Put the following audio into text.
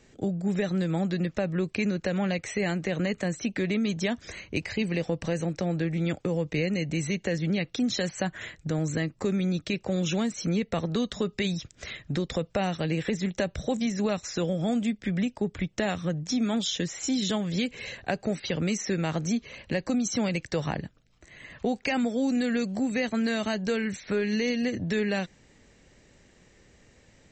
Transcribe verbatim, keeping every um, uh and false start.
au gouvernement de ne pas bloquer notamment l'accès à Internet ainsi que les médias, écrivent les représentants de l'Union européenne et des États-Unis à Kinshasa dans un communiqué conjoint signé par d'autres pays. D'autre part, les résultats provisoires seront rendus publics au plus tard dimanche six janvier, a confirmé ce mardi la commission électorale. Au Cameroun, le gouverneur Adolphe Lele de la